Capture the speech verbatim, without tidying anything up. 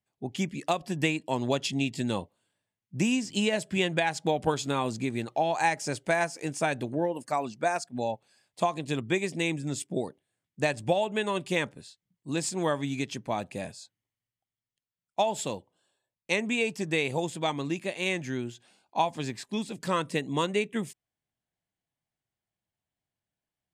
will keep you up to date on what you need to know. These E S P N basketball personalities give you an all-access pass inside the world of college basketball, talking to the biggest names in the sport. That's Baldwin on Campus. Listen wherever you get your podcasts. Also, N B A Today, hosted by Malika Andrews, offers exclusive content Monday through Friday.